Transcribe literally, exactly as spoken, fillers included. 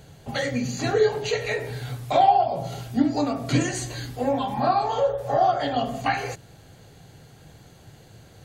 Baby cereal chicken? Oh, you wanna piss on a mama or in a face?